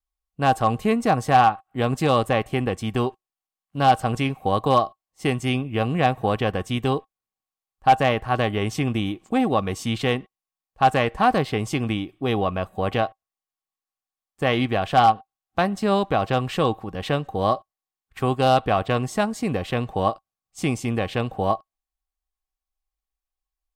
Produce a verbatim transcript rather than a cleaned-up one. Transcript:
那从天降下仍旧在天的基督，那曾经活过现今仍然活着的基督，他在他的人性里为我们牺牲，他在他的神性里为我们活着。在语表上，斑鸠表征受苦的生活，雏鸽表征相信的生活，信心的生活。